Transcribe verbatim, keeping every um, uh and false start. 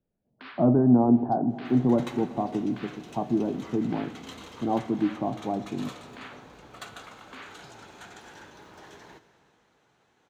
Other non-patent intellectual property, such as copyright and trademark, can also be cross-licensed.